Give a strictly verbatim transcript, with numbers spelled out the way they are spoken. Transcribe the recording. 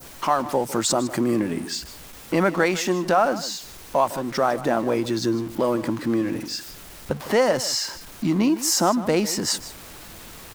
harmful for some communities. Immigration does often drive down wages in low-income communities. But this, you need some basis